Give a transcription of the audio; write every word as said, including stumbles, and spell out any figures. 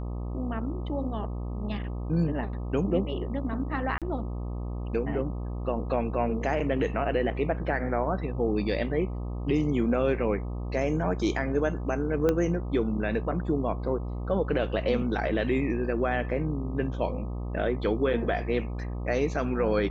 mắm chua ngọt nhạt, Ừm, tức là đúng, cái đúng. vị nước mắm pha loãng rồi. Đúng, Đấy. đúng. Còn còn còn cái em đang định nói ở đây là cái bánh căn đó thì hồi giờ em thấy đi nhiều nơi rồi, cái nó chỉ ăn cái bánh bánh với với nước dùng là nước mắm chua ngọt thôi. Có một cái đợt là em Ừm. lại là đi ra qua cái Ninh Thuận, ở chỗ quê của Ừm. bạn em, cái xong Ờ. rồi